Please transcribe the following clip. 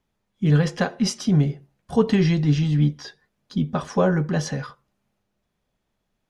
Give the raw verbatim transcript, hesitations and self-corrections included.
Il resta estimé, protégé des Jésuites, qui parfois le placèrent.